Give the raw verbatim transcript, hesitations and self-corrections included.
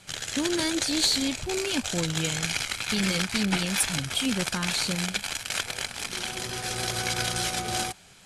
图能及时扑灭火源，并能避免惨剧的发生。